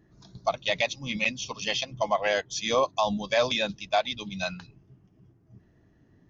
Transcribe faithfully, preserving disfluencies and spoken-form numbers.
Perquè aquests moviments sorgeixen com a reacció al model identitari dominant.